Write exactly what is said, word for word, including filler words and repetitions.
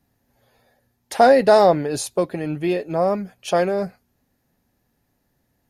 Tai Dam is spoken in Vietnam, China,